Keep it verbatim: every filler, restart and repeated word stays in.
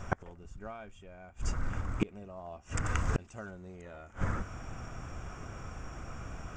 Well, this drive shaft, getting it off and turning the uh,